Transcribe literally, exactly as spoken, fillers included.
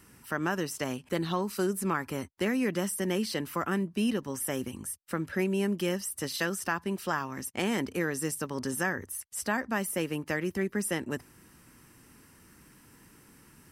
For Mother's Day, then Whole Foods Market. They're your destination for unbeatable savings. From premium gifts to show-stopping flowers and irresistible desserts. Start by saving thirty-three percent with